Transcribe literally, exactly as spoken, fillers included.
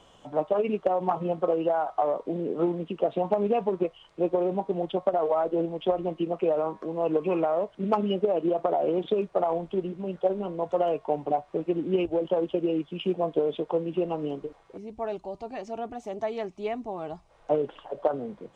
Está habilitado más bien para ir a, a un, reunificación familiar, porque recordemos que muchos paraguayos y muchos argentinos quedaron uno del otro lado, y más bien quedaría para eso y para un turismo interno, no para de compra, porque ida y vuelta hoy sería difícil con todos esos condicionamientos. Y sí, por el costo que eso representa y el tiempo, ¿verdad? Exactamente.